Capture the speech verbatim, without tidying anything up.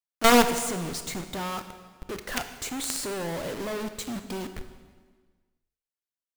Oh, the sin was too dark, it cut too sore, it lay too deep.